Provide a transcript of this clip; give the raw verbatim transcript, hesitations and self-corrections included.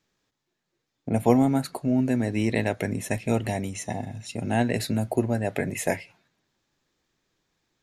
La forma más común de medir el aprendizaje organizacional es una curva de aprendizaje.